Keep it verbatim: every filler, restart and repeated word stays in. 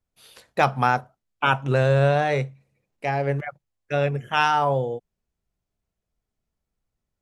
กลับมาตัดเลยกลายเป็นแบบเกินเข้า